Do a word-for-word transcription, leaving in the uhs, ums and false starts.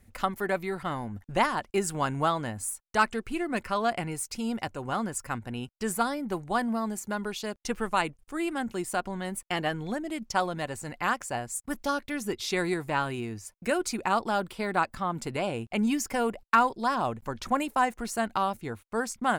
comfort of your home. That is One Wellness. Doctor Peter McCullough and his team at The Wellness Company designed the One Wellness membership to provide free monthly supplements and unlimited telemedicine access with doctors that share your values. Go to out loud care dot com today and use code OUTLOUD for twenty-five percent off your first month